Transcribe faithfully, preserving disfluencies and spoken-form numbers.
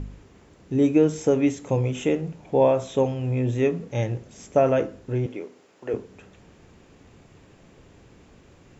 Legal Service Commission, Hua Song Museum and Starlight Radio Road